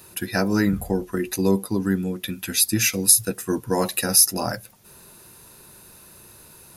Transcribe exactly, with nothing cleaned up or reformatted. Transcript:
to heavily incorporate local remote interstitials that were broadcast live.